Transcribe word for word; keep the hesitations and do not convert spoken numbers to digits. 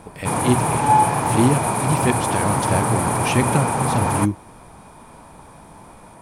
er et af flere af de fem større tværgående projekter, som Liv